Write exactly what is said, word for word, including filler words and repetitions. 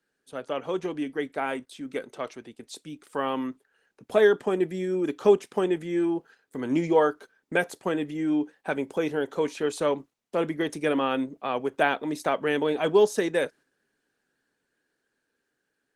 So I thought Hojo would be a great guy to get in touch with. He could speak from the player point of view, the coach point of view, from a New York Mets point of view, having played here and coached here. So I thought it'd be great to get him on. Uh, with that, let me stop rambling. I will say this.